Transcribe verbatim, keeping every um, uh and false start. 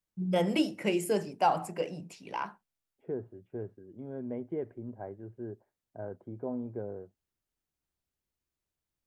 能力可以涉及到这个议题啦。确实确实，因为媒介平台就是呃提供一个